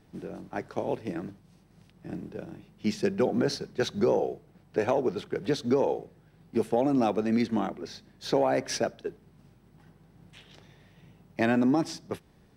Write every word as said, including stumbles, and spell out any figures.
And, uh, I called him, and uh, he said, don't miss it. Just go. To hell with the script. Just go. You'll fall in love with him. He's marvelous. So I accepted. And in the months before,